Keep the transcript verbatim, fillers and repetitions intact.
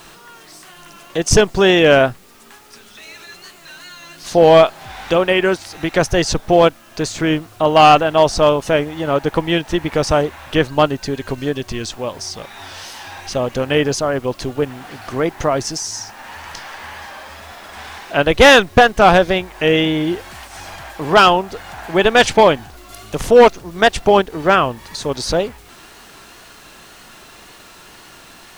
It's simply uh, for donators because they support the stream a lot, and also thank you know the community because I give money to the community as well. So, so donators are able to win great prizes. And again, Penta having a round with a match point, the fourth match point round, so to say.